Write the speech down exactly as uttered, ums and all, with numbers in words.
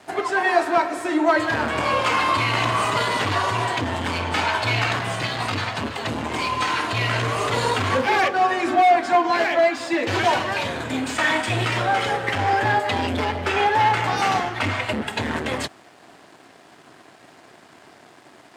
Put your hands where I can see you right now. If you don't know these words, your life ain't shit. Come on. Inside take all the color, make it feel at home.